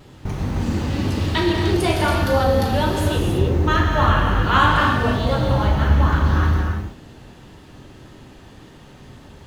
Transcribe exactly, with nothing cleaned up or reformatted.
อันนี้คุณเจกังวลเรื่องสีมากกว่าหรือว่ากังวลเรื่องรอยมากกว่าคะ